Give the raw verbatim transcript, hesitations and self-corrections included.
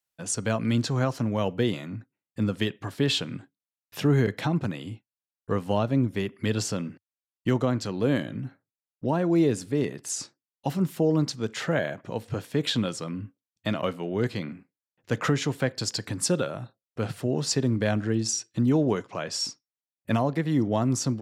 about mental health and well-being in the vet profession through her company, Reviving Vet Medicine. You're going to learn why we as vets often fall into the trap of perfectionism and overworking, the crucial factors to consider before setting boundaries in your workplace. And I'll give you one simple